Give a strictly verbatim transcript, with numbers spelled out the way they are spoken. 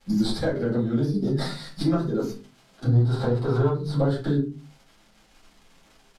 diese Stärke der Community. Wie macht ihr das? Wenn ihr das Recht erwerben, zum Beispiel